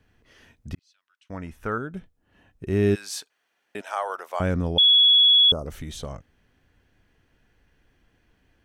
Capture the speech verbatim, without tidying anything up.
December twenty-third is in Howard of I Am the Law. Got a few songs.